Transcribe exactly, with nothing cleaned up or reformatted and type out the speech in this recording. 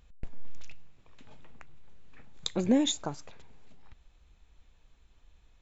знаешь сказки